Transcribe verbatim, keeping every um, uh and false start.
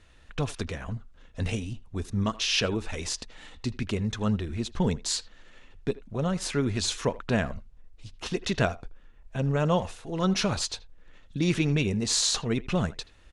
doffed the gown, and he, with much show of haste, did begin to undo his points. But when I threw his frock down, he clipped it up, and ran off all untrussed, leaving me in this sorry plight.